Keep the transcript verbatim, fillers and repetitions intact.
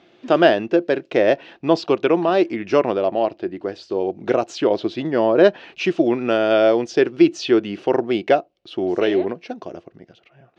Perché non scorderò mai il giorno della morte di questo grazioso signore, ci fu un, un servizio di Formica su Rai Sì. uno, c'è ancora Formica su Rai uno?